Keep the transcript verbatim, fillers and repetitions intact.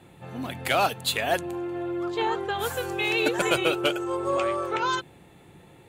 Oh my god, Chad. Chad, that was amazing. Oh my god.